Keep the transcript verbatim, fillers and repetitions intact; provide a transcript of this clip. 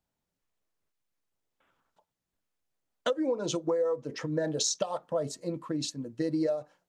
Everyone is aware of the tremendous stock price increase in NVIDIA.